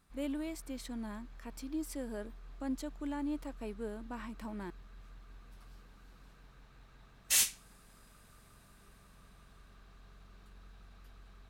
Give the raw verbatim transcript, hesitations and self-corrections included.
Railway स्टेशना खाथिनि सोहोर पन्चकुलानि थाखायबो बाहायथावना।